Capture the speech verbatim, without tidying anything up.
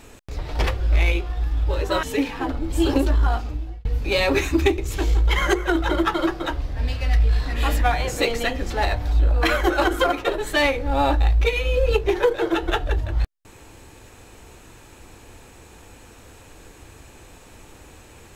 Hey, what is up? Pizza Hut. Yeah, with Pizza Hut. That's about it. Six really. seconds left. What was I gonna say? Oh,